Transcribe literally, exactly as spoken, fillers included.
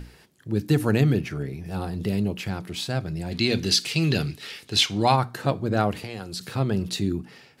with different imagery uh, in Daniel chapter seven. The idea of this kingdom, this rock cut without hands, coming to